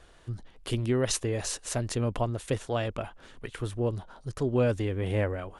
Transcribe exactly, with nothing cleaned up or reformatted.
King Eurystheus sent him upon the fifth labour, which was one little worthier a hero.